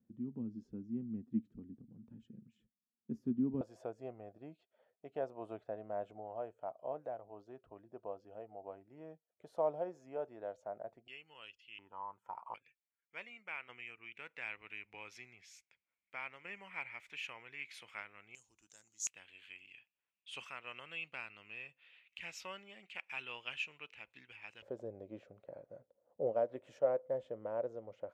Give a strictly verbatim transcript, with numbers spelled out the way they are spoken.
استودیو بازیسازی مدریک تولید و منتشر میشه. استودیو بازیسازی مدریک یکی از بزرگترین مجموعه‌های فعال در حوزه تولید بازی‌های موبایلیه که سالهای زیادی در صنعت گیم و آیتی ایران فعاله. ولی این برنامه یا رویداد درباره بازی نیست. برنامه ما هر هفته شامل یک سخنرانی حدوداً بیست دقیقه‌ایه. سخنرانان این برنامه کسانی هستند که علاقه‌شون رو تبدیل به هدف زندگیشون کردن. اونقدری که شاید نشه مرز مشخص